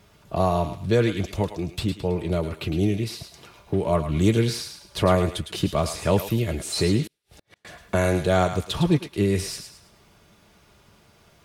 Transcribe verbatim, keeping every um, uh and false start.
uh, very important people in our communities who are leaders trying to keep us healthy and safe. And uh, the topic is